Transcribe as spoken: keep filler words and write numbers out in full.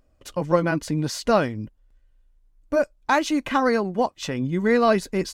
of Romancing the Stone. But as you carry on watching, you realise it's